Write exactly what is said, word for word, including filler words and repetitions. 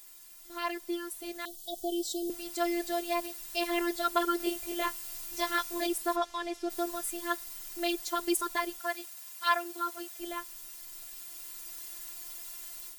ଭାରତୀୟ ସେନା ଅପରେସନ ବିଜୟ ଜରିଆରେ ଏହାର ଜବାବ ଦେଇଥିଲା, ଯାହା ଉଣେଇଶହ ଅନେଶ୍ୱତ ମସିହା ମେ ଛବିଶ ତାରିଖରେ ଆରମ୍ଭ ହୋଇଥିଲା।